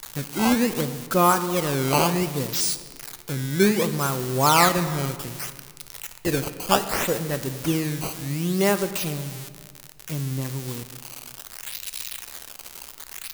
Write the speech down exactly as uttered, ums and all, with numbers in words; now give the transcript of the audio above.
that even if God would allow me this, in lieu of my wild inheritance, it is quite certain that the doom never came and never would.